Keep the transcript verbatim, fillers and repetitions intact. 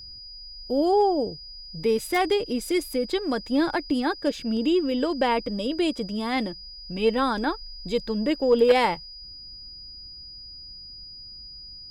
ओह्! देसै दे इस हिस्से च मतियां हट्टियां कश्मीरी विलो बैट नेईं बेचदियां हैन। में र्‌हान आं जे तुं'दे कोल एह् है।